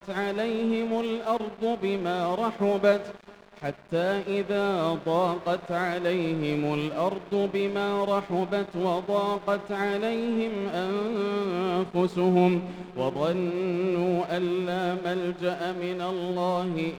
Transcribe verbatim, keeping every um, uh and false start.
عليهم الأرض بما رحبت حتى إذا ضاقت عليهم الأرض بما رحبت وضاقت عليهم أنفسهم وظنوا أن لا ملجأ من الله